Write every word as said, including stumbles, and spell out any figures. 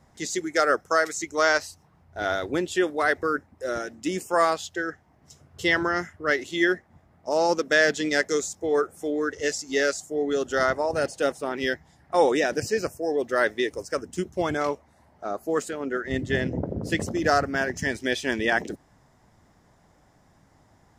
You can see we got our privacy glass, uh, windshield wiper, uh, defroster, camera right here. All the badging, EcoSport, Ford, S E S, four-wheel drive, all that stuff's on here. Oh yeah, this is a four-wheel drive vehicle. It's got the two point oh uh, four-cylinder engine, six-speed automatic transmission, and the active